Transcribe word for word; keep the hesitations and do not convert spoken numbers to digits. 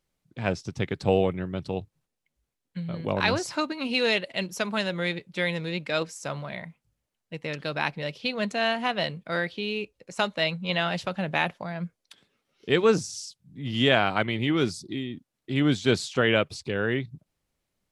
has to take a toll on your mental uh, mm-hmm. wellness. I was hoping he would at some point in the movie during the movie go somewhere, like they would go back and be like, he went to heaven or he something, you know. I just felt kind of bad for him. It was, yeah. I mean, he was he, he was just straight up scary.